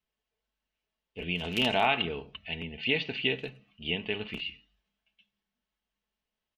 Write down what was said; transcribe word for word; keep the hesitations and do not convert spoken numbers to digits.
Der wie noch gjin radio en yn 'e fierste fjirte gjin telefyzje.